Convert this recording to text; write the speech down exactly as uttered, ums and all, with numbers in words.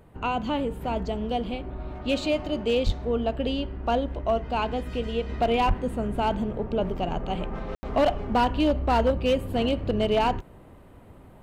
आधा हिस्सा जंगल है। ये क्षेत्र देश को लकड़ी, पल्प और कागज के लिए पर्याप्त संसाधन उपलब्ध कराता है और बाकी उत्पादों के संयुक्त निर्यात